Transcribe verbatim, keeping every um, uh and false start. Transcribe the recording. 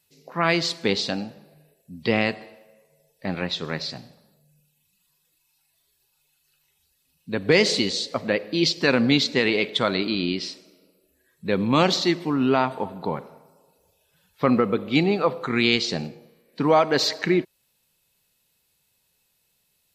Christ's passion, death, and resurrection. The basis of the Easter mystery actually is the merciful love of God. From the beginning of creation, throughout the scripture,